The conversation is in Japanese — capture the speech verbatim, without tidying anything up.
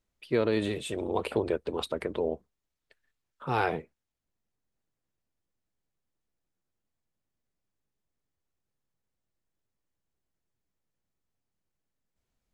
ピーアールエー 自身も巻き込んでやってましたけど、はい。